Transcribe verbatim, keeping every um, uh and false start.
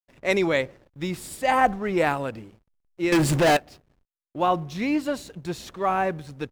Anyway, the sad reality is that while Jesus describes the